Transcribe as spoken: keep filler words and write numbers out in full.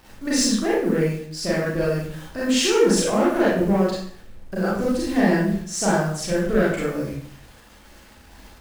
Missus Gregory, stammered Billy. I'm sure Mister Arkwright would want... An uplifted hand silenced her peremptorily.